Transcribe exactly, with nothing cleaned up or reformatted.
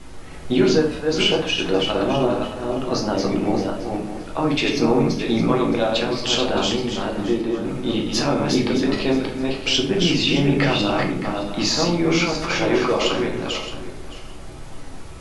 Józef wszedłszy do Szalona, oznacał mu: Ojciec mój i moi bracia z trzodami i całym ich dobytkiem przybyli z ziemi Kanaan i są już w kraju Goszyn.